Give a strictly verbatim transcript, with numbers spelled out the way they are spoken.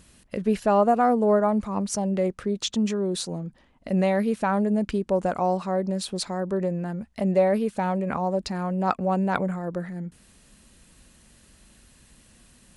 It befell that our Lord on Palm Sunday preached in Jerusalem, and there he found in the people that all hardness was harbored in them, and there he found in all the town not one that would harbor him.